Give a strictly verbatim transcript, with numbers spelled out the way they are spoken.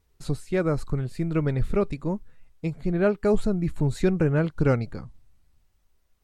asociadas con el síndrome nefrótico en general causan disfunción renal crónica.